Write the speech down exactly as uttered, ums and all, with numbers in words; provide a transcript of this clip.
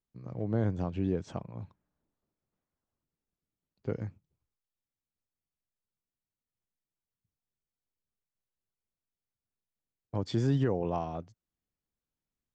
那我们也很常去夜场啊。对，哦，其实有啦，